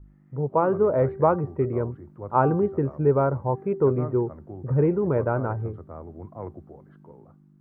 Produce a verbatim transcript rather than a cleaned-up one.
भोपाल जो ऐशबाग स्टेडियम आलमी सिलसिलेवार हॉकी टोली जो घरेलू मैदान आहे।